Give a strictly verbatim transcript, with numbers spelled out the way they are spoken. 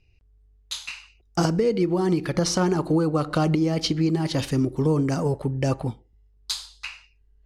Abedi Bwanika tasaana kuweebwa kkaadi ya kibiina kyaffe mu kulonda okuddako.